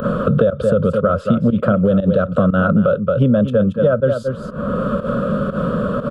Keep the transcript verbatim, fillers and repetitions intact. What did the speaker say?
the episode with Russ, he, we kind of went in depth on that, but, but he mentioned, yeah, there's...